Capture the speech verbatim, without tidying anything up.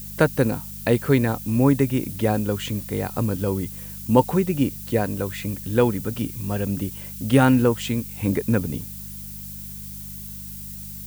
ꯇꯠꯇꯅ ꯑꯩꯈꯣꯏꯅ ꯃꯣꯏꯗꯒꯤ ꯒ꯭ꯌꯥꯟ ꯂꯧꯁꯤꯡ ꯀꯌꯥ ꯑꯃ ꯂꯧꯏ꯫ ꯃꯈꯣꯏꯗꯒꯤ ꯒ꯭ꯌꯥꯟ ꯂꯧꯁꯤꯡ ꯂꯧꯔꯤꯕꯒꯤ ꯃꯔꯝꯗꯤ ꯒ꯭ꯌꯥꯟ ꯂꯧꯁꯤꯡ ꯍꯦꯟꯒꯠꯅꯕꯅꯤ꯫